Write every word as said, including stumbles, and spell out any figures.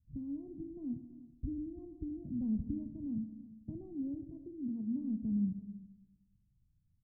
ᱥᱟᱶᱟᱨ ᱵᱤᱢᱟ ᱯᱨᱤᱢᱤᱭᱟᱢ ᱛᱤᱱᱟᱹᱜ ᱵᱟᱹᱲᱛᱤ ᱟᱠᱟᱱᱟ ᱚᱱᱟ ᱧᱮᱞ ᱠᱟᱛᱮᱧ ᱵᱷᱟᱵᱽᱱᱟ ᱟᱠᱟᱱᱟ।